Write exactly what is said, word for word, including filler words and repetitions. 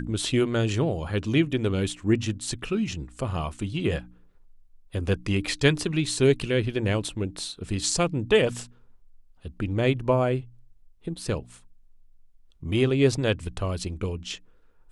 Monsieur Mangin had lived in the most rigid seclusion for half a year, and that the extensively circulated announcements of his sudden death had been made by himself, merely as an advertising dodge,